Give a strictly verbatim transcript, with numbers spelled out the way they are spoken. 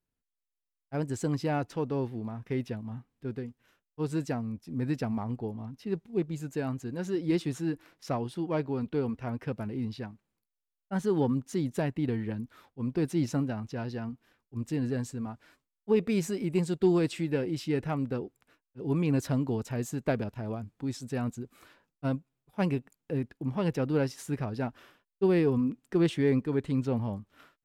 台湾只剩下臭豆腐吗？可以讲吗？对不对？或是讲每次讲芒果吗？其实未必是这样子，那是也许是少数外国人对我们台湾刻板的印象，但是我们自己在地的人，我们对自己生长家乡，我们自己的认识吗？未必是一定是都会区的一些他们的文明的成果才是代表台湾，不会是这样子。呃，换个呃，我们换个角度来思考一下，各位我们各位学员、各位听众吼，